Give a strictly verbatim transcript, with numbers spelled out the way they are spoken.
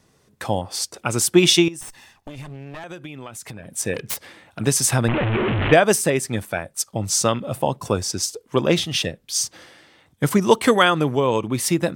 cost. As a species, we have never been less connected, and this is having a devastating effect on some of our closest relationships. If we look around the world, we see that